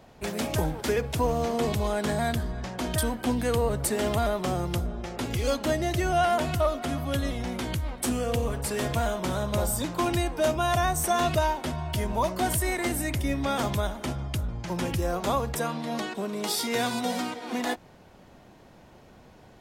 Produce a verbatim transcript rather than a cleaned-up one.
Upepo mwanana tupunge wote mama, iwe kwenye jua au kivuli tuwe wote mama. Siku nipe mara saba kimoko siri ziki mama, umejaa utamu unishia mu mina